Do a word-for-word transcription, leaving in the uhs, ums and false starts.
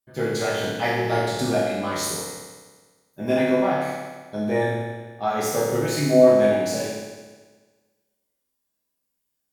interaction, I would like to do that in my store. And then I go back, and then I start producing more, and then I'm excited.